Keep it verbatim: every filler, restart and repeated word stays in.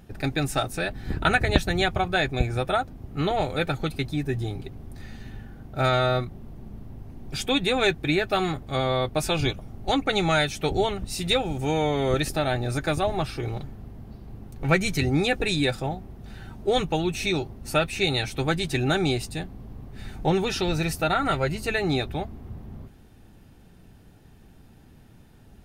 Это компенсация. Она, конечно, не оправдает моих затрат, но это хоть какие-то деньги. Что делает при этом пассажир? Он понимает, что он сидел в ресторане, заказал машину, водитель не приехал, он получил сообщение, что водитель на месте, он вышел из ресторана, водителя нету.